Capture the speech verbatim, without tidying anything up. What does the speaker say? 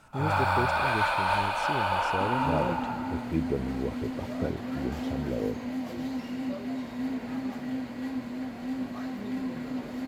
Here's the first Englishman he had seen, he said, and Hart escrito en lenguaje pascal y ensamblador.